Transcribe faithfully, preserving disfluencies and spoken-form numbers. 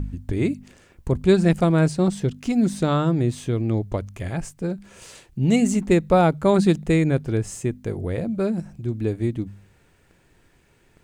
Pour plus d'informations sur qui nous sommes et sur nos podcasts, n'hésitez pas à consulter notre site web w w w point